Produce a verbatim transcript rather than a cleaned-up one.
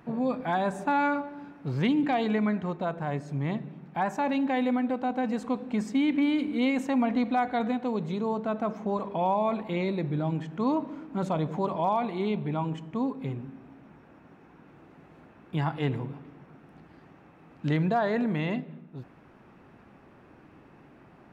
वो ऐसा रिंग का एलिमेंट होता था, इसमें ऐसा रिंग का एलिमेंट होता था जिसको किसी भी ए से मल्टीप्लाई कर दें तो वो जीरो होता था for all L belongs to sorry for all A belongs to L. यहाँ एल होगा लिम्डा एल में